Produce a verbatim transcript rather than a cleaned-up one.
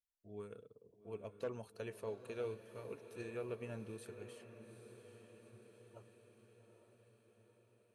و... والأبطال مختلفة وكده، فقلت يلا بينا ندوس يا باشا.